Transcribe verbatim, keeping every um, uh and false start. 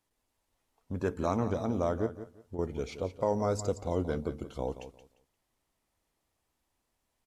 Mit der Planung der Anlage wurde der Stadtbaumeister Paul Wempe betraut.